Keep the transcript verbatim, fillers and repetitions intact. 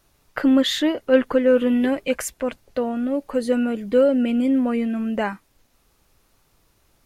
КМШ өлкөлөрүнө экспорттоону көзөмөлдөө менин моюнумда.